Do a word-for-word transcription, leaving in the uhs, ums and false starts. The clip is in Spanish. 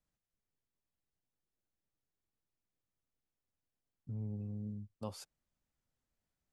Mm, no sé.